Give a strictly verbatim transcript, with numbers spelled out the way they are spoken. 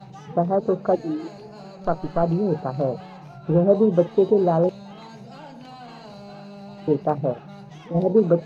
है तो उसका उसका पिता भी होता है, वह भी बच्चे के लालच देता है, वह भी बच्चे